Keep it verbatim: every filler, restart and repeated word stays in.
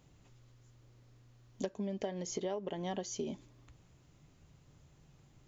документальный сериал броня россии